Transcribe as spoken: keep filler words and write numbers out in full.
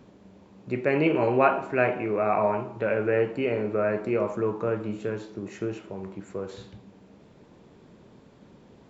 depending on what flight you are on the availability and variety of local dishes to choose from differs